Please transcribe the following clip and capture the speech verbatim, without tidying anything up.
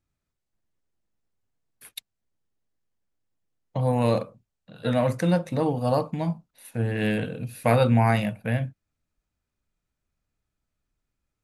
هو انا قلت لك لو غلطنا في في عدد معين، فاهم؟